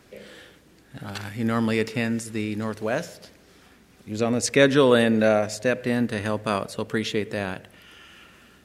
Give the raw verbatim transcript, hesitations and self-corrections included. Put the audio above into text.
Uh, he normally attends the Northwest. He was on the schedule and uh, stepped in to help out, so appreciate that.